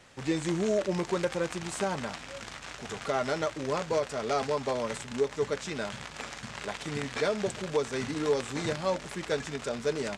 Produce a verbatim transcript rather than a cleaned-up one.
Ujenzi huu umekwenda taratibu sana kutokana na uhaba wa wataalamu ambao wanasubiriwa kutoka China, lakini jambo kubwa zaidi lilowazuia hao kufika nchini Tanzania